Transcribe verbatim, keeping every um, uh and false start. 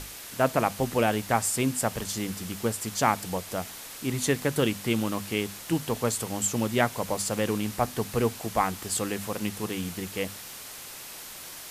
Data la popolarità senza precedenti di questi chatbot, i ricercatori temono che tutto questo consumo di acqua possa avere un impatto preoccupante sulle forniture idriche